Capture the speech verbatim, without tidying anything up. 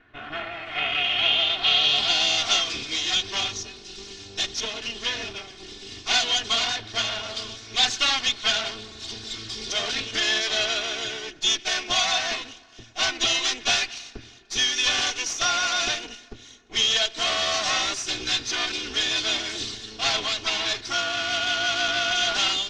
Jordan River, I want my crown.